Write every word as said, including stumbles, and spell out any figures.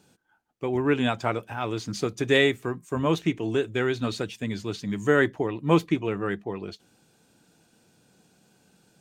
but we're really not taught how to listen. So today, for, for most people, li- there is no such thing as listening. They're very poor. Most people are very poor listeners.